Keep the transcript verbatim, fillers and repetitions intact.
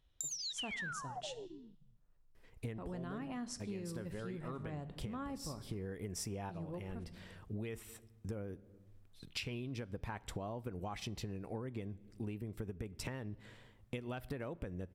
such and such. In but Pullman, when I ask you against a if very you have urban read campus my book, here in Seattle, and with the change of the Pac twelve and Washington and Oregon leaving for the Big Ten, it left it open that